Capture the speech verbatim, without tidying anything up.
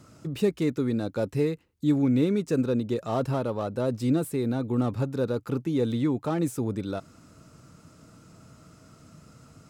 ಲಭ್ಯಕೇತುವಿನ ಕಥೆ ಇವು ನೇಮಿಚಂದ್ರನಿಗೆ ಆಧಾರವಾದ ಜಿನಸೇನ ಗುಣಭದ್ರರ ಕೃತಿಯಲ್ಲಿಯೂ ಕಾಣಿಸುವುದಿಲ್ಲ.